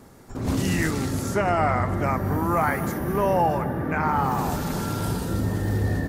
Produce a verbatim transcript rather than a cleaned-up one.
You serve the Bright Lord now.